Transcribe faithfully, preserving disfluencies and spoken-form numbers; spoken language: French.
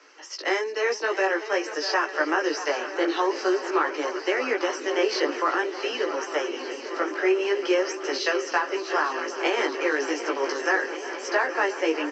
And there's no better place to shop for Mother's Day than Whole Foods Market. They're your destination for unbeatable savings, from premium gifts to show-stopping flowers and irresistible desserts. Start by saving